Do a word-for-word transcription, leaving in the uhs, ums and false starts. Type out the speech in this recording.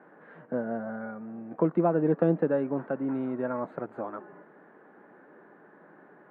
ehm, coltivata direttamente dai contadini della nostra zona.